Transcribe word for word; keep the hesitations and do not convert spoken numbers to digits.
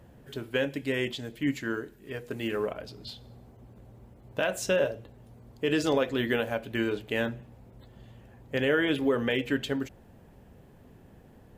to vent the gauge in the future if the need arises. That said, it isn't likely you're going to have to do this again. In areas where major temperature